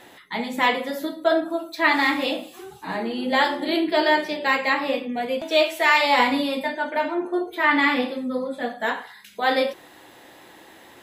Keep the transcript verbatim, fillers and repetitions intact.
आणि साडीचं सूत पण खूप छान आहे आणि लाल ग्रीन कलरचे काठ आहेत, मध्ये चेक्स आहे आणि याचा कपडा पण खूप छान आहे, तुम्ही बघू शकता क्वालिटी।